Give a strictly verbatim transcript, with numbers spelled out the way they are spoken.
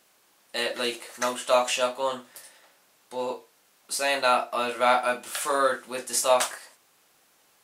uh, like no stock shotgun. But saying that, I'd ra I'd prefer with the stock